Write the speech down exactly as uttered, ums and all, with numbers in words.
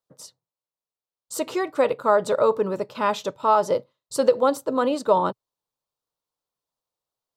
Secured credit cards are opened with a cash deposit so that once the money's gone,